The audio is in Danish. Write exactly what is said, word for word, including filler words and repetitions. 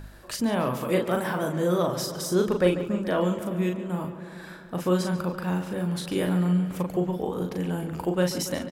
Voksne og forældrene har været med og, og siddet på bænken der uden for hytten og, og fået sig en kop kaffe, og måske er der nogen fra grupperådet eller en gruppeassistent.